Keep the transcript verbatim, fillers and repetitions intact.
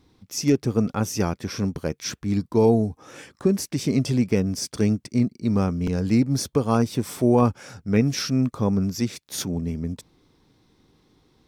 asiatischen Brettspiel Go. Künstliche Intelligenz dringt in immer mehr Lebensbereiche vor. Menschen kommen sich zunehmend